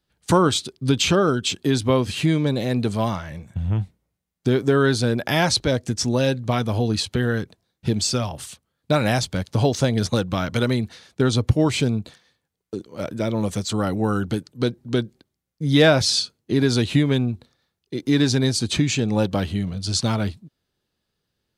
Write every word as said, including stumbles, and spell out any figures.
First, the church is both human and divine. Mm-hmm. There, there is an aspect that's led by the Holy Spirit himself. Not an aspect, the whole thing is led by it. But I mean, there's a portion, I don't know if that's the right word, but but but yes, it is a human, it is an institution led by humans. It's not a